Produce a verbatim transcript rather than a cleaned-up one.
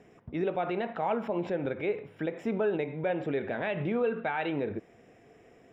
இதில் பார்த்தீங்கன்னா கால் ஃபங்க்ஷன் இருக்குது, ஃப்ளெக்சிபிள் நெக் பேண்ட் சொல்லியிருக்காங்க, டியூவல் பேரிங் இருக்குது.